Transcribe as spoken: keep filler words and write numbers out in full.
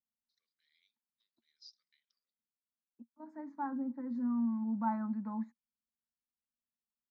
Também, não conheço também não. E vocês fazem feijão o baião de dois?